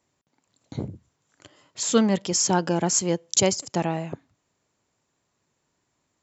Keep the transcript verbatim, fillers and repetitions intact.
сумерки сага рассвет часть вторая